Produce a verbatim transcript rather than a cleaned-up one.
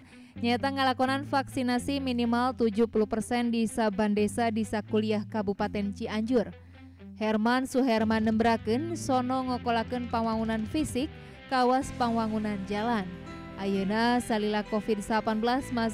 Nyata ngalakonan vaksinasi minimal tujuh puluh persen di saban desa di sakuliah Kabupaten Cianjur. Herman Suherman nembrakeun sono ngokolakeun pamwangunan fisik kawas pamwangunan jalan. Ayeuna salila covid delapan belas